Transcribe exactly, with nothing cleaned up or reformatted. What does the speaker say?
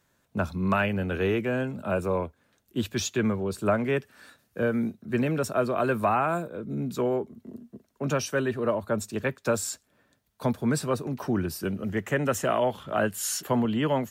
nach meinen Regeln. Also ich bestimme, wo es lang geht. Ähm, wir nehmen das also alle wahr, ähm, so unterschwellig oder auch ganz direkt, dass Kompromisse was Uncooles sind. Und wir kennen das ja auch als Formulierung